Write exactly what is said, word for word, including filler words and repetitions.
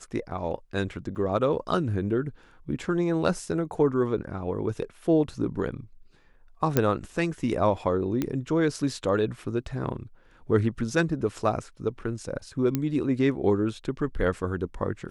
The owl entered the grotto unhindered, returning in less than a quarter of an hour with it full to the brim. Avenant thanked the owl heartily and joyously started for the town, where he presented the flask to the princess, who immediately gave orders to prepare for her departure.